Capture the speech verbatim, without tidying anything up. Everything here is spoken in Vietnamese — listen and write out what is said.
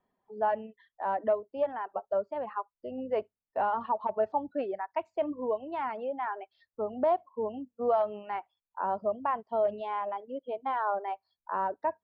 Dần, ờ, đầu tiên là bọn tớ sẽ phải học kinh dịch, ờ, học học về phong thủy là cách xem hướng nhà như nào này, hướng bếp, hướng giường này, ờ, hướng bàn thờ nhà là như thế nào này, à, các